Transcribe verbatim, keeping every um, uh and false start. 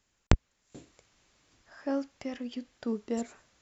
хелпер ютубер